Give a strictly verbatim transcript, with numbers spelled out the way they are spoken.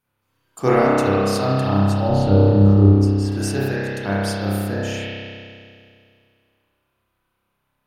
Curato sometimes also includes specific types of fish.